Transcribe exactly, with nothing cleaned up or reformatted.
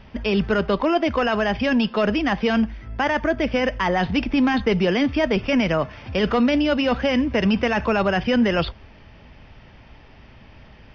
el protocolo de colaboración y coordinación para proteger a las víctimas de violencia de género. El convenio Biogen permite la colaboración de los